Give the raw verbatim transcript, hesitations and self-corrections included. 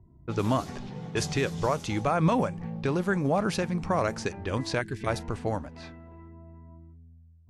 of the month. This tip brought to you by Moen, delivering water-saving products that don't sacrifice performance.